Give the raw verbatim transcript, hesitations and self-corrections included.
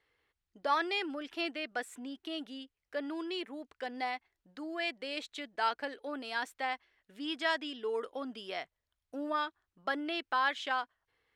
दौनें मुल्खें दे बसनीकें गी कनूनी रूप कन्नै दुए देश च दाखल होने आस्तै वीजा दी लोड़ होंदी ऐ, उ'आं ब'न्ने पार शा